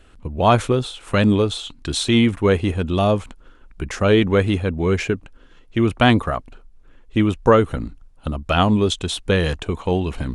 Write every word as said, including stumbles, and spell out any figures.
But wifeless, friendless, deceived where he had loved, betrayed where he had worshipped, he was bankrupt. He was broken, and a boundless despair took hold of him.